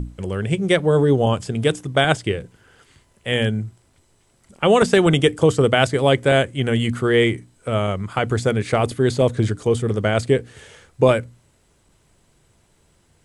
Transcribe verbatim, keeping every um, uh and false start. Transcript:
and he can get wherever he wants, and he gets the basket. And I want to say when you get close to the basket like that, you know, you create um, high percentage shots for yourself because you're closer to the basket. But